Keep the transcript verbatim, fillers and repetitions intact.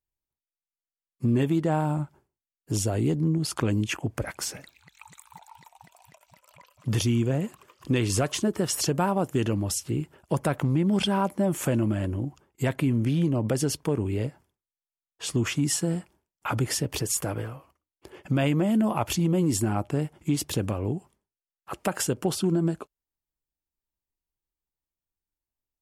nevydá za jednu skleničku praxe. Dříve, než začnete vstřebávat vědomosti o tak mimořádném fenoménu, jakým víno bezesporu je, sluší se, abych se představil. Mé jméno a příjmení znáte již z přebalu a tak se posuneme k